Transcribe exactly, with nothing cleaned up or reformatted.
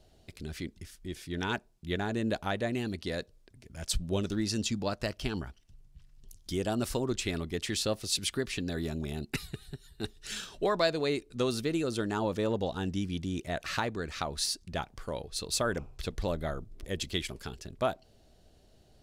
You know, if you if if you're not you're not into iDynamic yet, that's one of the reasons you bought that camera. Get on the photo channel. Get yourself a subscription there, young man. Or, by the way, those videos are now available on D V D at hybrid house dot pro. So sorry to, to plug our educational content, but